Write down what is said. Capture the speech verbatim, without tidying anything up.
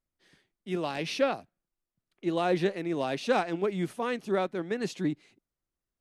Elisha. Elijah and Elisha. And what you find throughout their ministry